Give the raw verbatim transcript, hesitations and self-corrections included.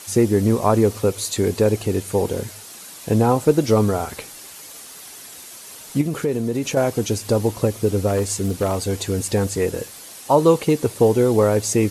Save your new audio clips to a dedicated folder. And now for the drum rack. You can create a MIDI track or just double-click the device in the browser to instantiate it. I'll locate the folder where I've saved